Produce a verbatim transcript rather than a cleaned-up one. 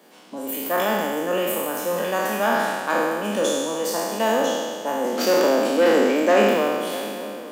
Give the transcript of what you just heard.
modificarla añadiendo la información relativa a rendimientos de inmuebles alquilados, la deducción por alquiler de vivienda habitual